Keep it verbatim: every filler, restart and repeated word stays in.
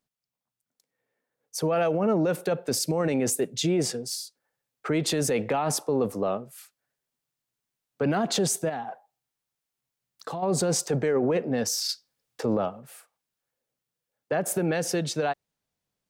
So what I want to lift up this morning is that Jesus preaches a gospel of love, but not just that, calls us to bear witness to love. That's the message that I